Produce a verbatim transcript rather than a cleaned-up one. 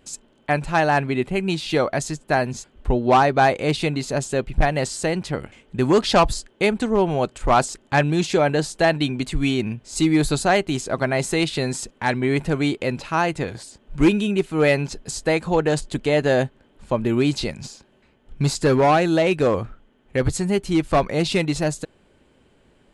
and Thailand with the technical assistance provided by Asian Disaster Preparedness Center. The workshops aim to promote trust and mutual understanding between civil society organizations and military entities, bringing different stakeholders together from the regions. Mister Roy Lego, representative from Asian Disaster